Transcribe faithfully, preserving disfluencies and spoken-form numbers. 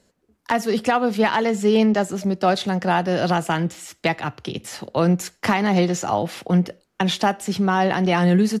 Also ich glaube, wir alle sehen, dass es mit Deutschland gerade rasant bergab geht und keiner hält es auf. Und anstatt sich mal an der Analyse